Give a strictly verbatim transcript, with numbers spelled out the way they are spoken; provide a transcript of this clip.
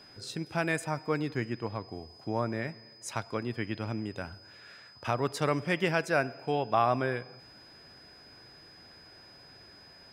심판의 사건이 되기도 하고 구원의 사건이 되기도 합니다. 바로처럼 회개하지 않고 마음을